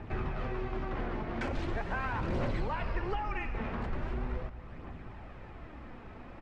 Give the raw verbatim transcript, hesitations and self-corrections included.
Locked and loaded!